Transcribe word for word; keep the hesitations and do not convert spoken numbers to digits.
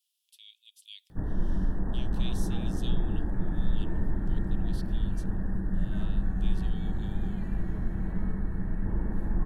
to, it looks like, U K C Zone one, Brooklyn, Wisconsin. Uh, these are, uh,